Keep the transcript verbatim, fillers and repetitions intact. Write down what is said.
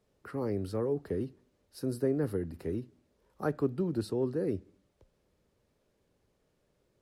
Crimes are okay, since they never decay. I could do this all day.